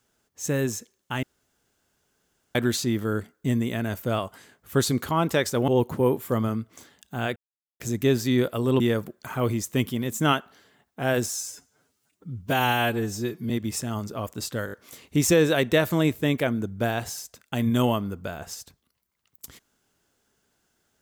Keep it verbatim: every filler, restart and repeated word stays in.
says, I wide receiver in the N F L. For some context, I want to quote from him because uh, it gives you a little idea of how he's thinking. It's not as bad as it maybe sounds off the start. He says, I definitely think I'm the best. I know I'm the best.